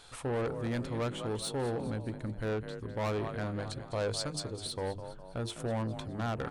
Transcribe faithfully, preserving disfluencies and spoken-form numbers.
For the intellectual soul may be compared to the body animated by a sensitive soul, as form to matter.